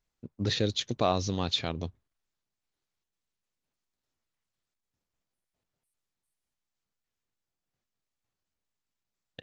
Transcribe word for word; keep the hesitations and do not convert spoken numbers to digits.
Dışarı çıkıp ağzımı açardım.